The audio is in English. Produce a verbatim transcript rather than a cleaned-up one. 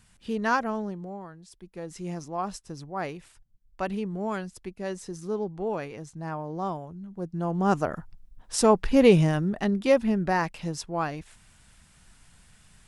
He not only mourns because he has lost his wife, but he mourns because his little boy is now alone with no mother. So pity him and give him back his wife.